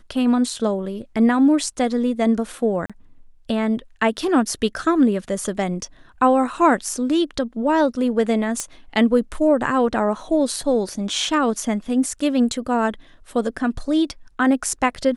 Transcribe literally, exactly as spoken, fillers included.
came on slowly and now more steadily than before. And I cannot speak calmly of this event. Our hearts leaped up wildly within us, and we poured out our whole souls in shouts and thanksgiving to God for the complete, unexpected,